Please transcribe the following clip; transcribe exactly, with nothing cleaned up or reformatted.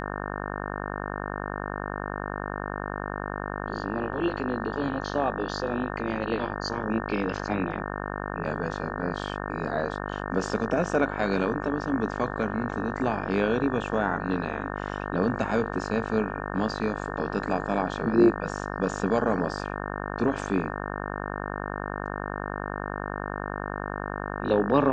بس ما انا بقول لك ان الدخول هناك صعب، بس انا ممكن يعني ليا واحد صاحبي ممكن يدخلنا يعني. يا باشا ماشي، عايش. بس كنت عايز اسالك حاجه، لو انت مثلا بتفكر ان انت تطلع، هي غريبه شويه عننا يعني، لو انت حابب تسافر مصيف او تطلع طلعه شبه دي بس بس بره مصر، تروح فين؟ لو بره